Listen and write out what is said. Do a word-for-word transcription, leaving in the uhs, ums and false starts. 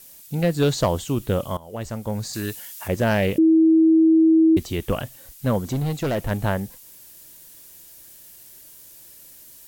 应该只有少数的呃外商公司还在阶段。那我们今天就来谈谈